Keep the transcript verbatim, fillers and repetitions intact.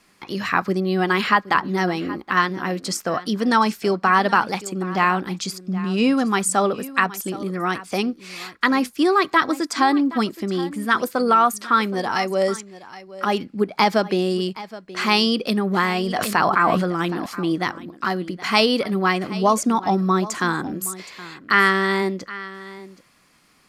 you have within you. And I had that knowing, and I just thought, even though I feel bad about letting them down, I just knew in my soul it was absolutely the right thing. And I feel like that was a turning point for me, because that was the last time that I was I would ever be paid in a way that felt out of alignment for me, that I would be paid in a way that was not on my terms. And